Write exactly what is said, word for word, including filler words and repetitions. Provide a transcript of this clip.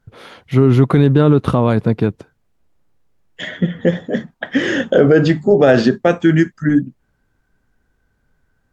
Je, je connais bien le travail, t'inquiète. Euh, ben, du coup, bah, j'ai pas tenu plus